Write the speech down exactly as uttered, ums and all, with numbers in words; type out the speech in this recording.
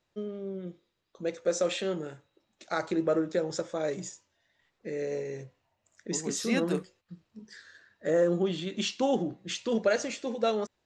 um, como é que o pessoal chama? Ah, aquele barulho que a onça faz. É, eu um esqueci rugido? o nome. É um rugido. Estorro. Estorro. Parece um estorro da onça.